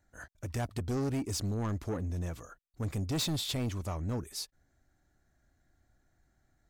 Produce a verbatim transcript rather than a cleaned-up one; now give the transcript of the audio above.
Adaptability is more important than ever when conditions change without notice.